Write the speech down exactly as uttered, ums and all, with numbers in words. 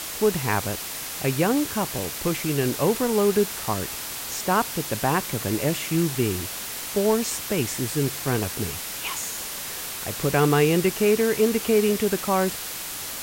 would have it, a young couple pushing an overloaded cart stopped at the back of an S U V, four spaces in front of me. Yes! I put on my indicator, indicating to the cars,